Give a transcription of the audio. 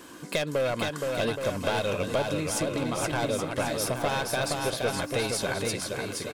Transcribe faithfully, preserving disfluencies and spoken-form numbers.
क्यानबरामा कार्यक्रम बाह्र र बदली सिडनीमा अठार र प्राय सफा आकाश तेइस र आंशिक